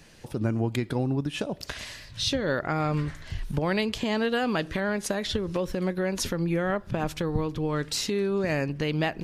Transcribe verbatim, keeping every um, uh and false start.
and then we'll get going with the show. Sure. Um, born in Canada. My parents actually were both immigrants from Europe after World War Two, and they met